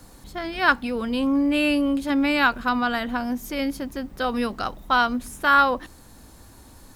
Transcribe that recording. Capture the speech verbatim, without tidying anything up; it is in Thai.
ฉันอยากอยู่นิ่งๆฉันไม่อยากทำอะไรทั้งสิ้นฉันจะจมอยู่กับความเศร้า